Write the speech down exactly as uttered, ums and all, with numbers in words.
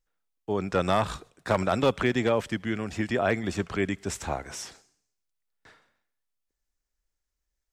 Und danach kam ein anderer Prediger auf die Bühne und hielt die eigentliche Predigt des Tages.